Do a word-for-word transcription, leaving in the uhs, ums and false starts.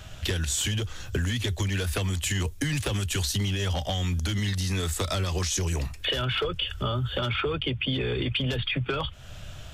Cal Sud, lui qui a connu la fermeture, une fermeture similaire en deux mille dix-neuf à La Roche-sur-Yon. C'est un choc, hein, c'est un choc et puis, euh, et puis de la stupeur.